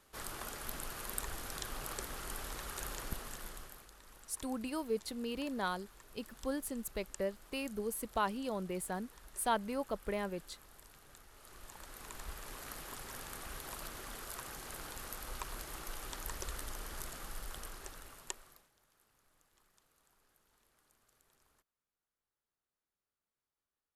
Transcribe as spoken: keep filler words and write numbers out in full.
Studio ਵਿਚ ਮੇਰੇ ਨਾਲ ਇਕ ਪੁਲਸ ਇੰਸਪੈਕਟਰ ਤੇ ਦੋ ਸਿਪਾਹੀ ਆਉਂਦੇ ਸਨ, ਸਾਦਿਓ ਕੱਪੜਿਆਂ ਵਿਚ.